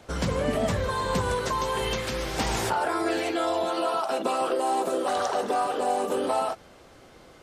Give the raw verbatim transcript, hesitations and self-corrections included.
I don't really know a lot about love, a lot about love, a lot.